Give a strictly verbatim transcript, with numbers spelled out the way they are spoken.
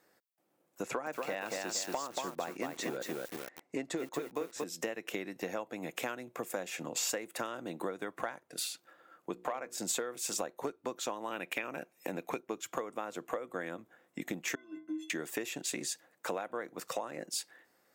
The Thrivecast is sponsored by Intuit. Intuit QuickBooks is dedicated to helping accounting professionals save time and grow their practice. With products and services like QuickBooks Online Accountant and the QuickBooks Pro Advisor program, you can truly boost your efficiencies, collaborate with clients,